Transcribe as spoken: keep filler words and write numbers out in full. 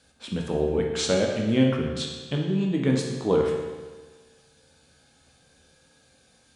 Smith Oldwick sat in the entrance and leaned against the cliff.